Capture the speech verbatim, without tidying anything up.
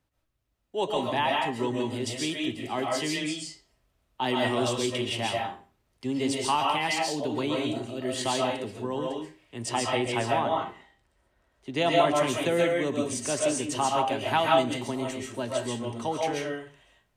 Welcome back to Roman History through the Art Series. I'm your host, Wei Cheng Chao, doing this podcast all the way on the other side of the world in Taipei, Taiwan. Today on March twenty-third, we'll be discussing the topic on how mint coinage reflects Roman culture,